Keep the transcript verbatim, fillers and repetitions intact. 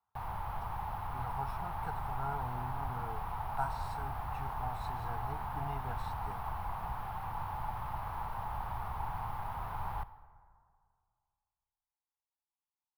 Il reçoit quatre-vingt mille passes durant ses années universitaires.